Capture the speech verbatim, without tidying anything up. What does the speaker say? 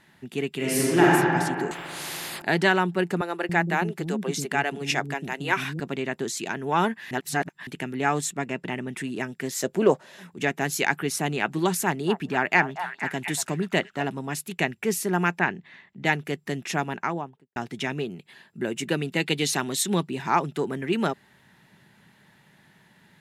kira-kira sebelas lepas itu. Dalam perkembangan berkaitan, Ketua Polis Negara mengucapkan tahniah kepada Datuk Seri Anwar dalam pelantikan beliau sebagai Perdana Menteri yang ke sepuluh. Ujar Tan Sri Akris Sani Abdullah Sani, P D R M, akan terus komited dalam memastikan keselamatan dan ketenteraman awam kekal terjamin. Beliau juga minta kerjasama semua pihak untuk menerima